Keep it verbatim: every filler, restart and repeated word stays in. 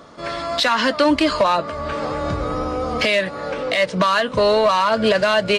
चाहतों के ख्वाब, फिर एतबार को आग लगा दे।